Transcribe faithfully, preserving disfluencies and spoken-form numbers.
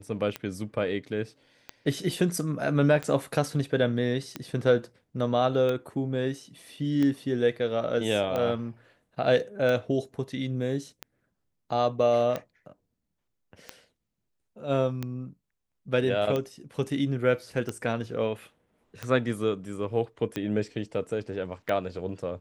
zum Beispiel super eklig. Ich, ich finde es, man merkt es auch krass, finde ich, bei der Milch. Ich finde halt normale Kuhmilch viel, viel leckerer als Ja. ähm, Hi- äh, Hochproteinmilch. Aber ähm, bei den Ja, Prote Protein-Wraps fällt das gar nicht auf. ich muss sagen, diese, diese Hochproteinmilch kriege ich tatsächlich einfach gar nicht runter.